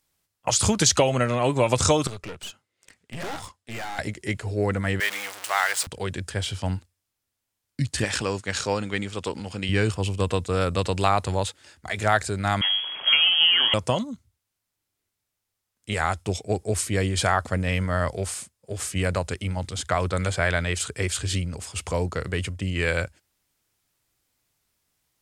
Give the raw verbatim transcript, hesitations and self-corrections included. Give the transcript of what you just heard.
als het goed is, komen er dan ook wel wat grotere clubs. Ja, ja ik, ik hoorde, maar je weet niet of het waar is, dat ooit interesse van Utrecht, geloof ik, en Groningen. Ik weet niet of dat nog in de jeugd was of dat dat, uh, dat, dat later was. Maar ik raakte na... Dat dan? Ja, toch of via je zaakwaarnemer of, of via dat er iemand een scout aan de zijlijn heeft, heeft gezien of gesproken. Een beetje op die... Uh...